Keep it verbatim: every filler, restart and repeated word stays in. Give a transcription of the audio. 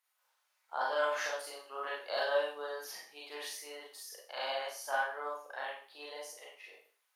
Other options included alloy wheels, heated seats, a sunroof, and keyless entry.